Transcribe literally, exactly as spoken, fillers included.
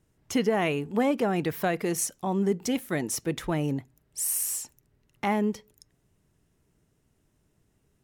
Today, we're going to focus on the difference between s and